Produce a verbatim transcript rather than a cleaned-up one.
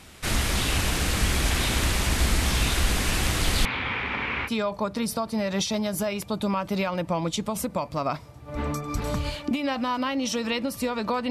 I oko tristo rešenja za isplatu materijalne pomoći posle poplava. Dinar na najnižoj vrednosti ove godine